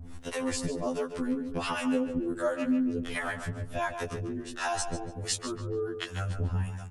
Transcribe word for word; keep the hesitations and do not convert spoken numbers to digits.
But there were still other brutes behind them who regarded him as apparent from the fact that the leaders passed them and whispered a word to them behind them.